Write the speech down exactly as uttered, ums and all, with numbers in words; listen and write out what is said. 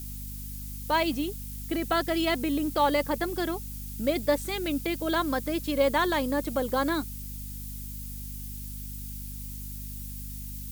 भाई जी, कृपा करियै बिलिंग तौले खत्म करो! में दसें मिंटें कोला मते चिरै दा लाइना च बलगा ना आं।